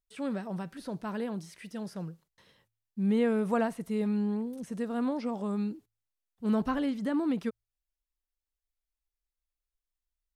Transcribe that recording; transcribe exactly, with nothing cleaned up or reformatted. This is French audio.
on va, on va plus en parler, en discuter ensemble. Mais euh, voilà, c'était, c'était vraiment genre... Euh, on en parlait évidemment, mais que